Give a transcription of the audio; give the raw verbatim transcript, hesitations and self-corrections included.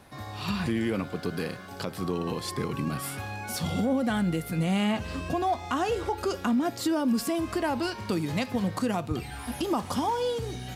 ああいうようなことで活動をしております。そうなんですね。この愛北アマチュア無線クラブというね、このクラブ、今会員